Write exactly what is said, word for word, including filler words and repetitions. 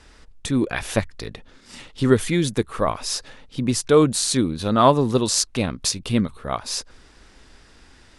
Too affected. He refused the cross. He bestowed sous on all the little scamps he came across.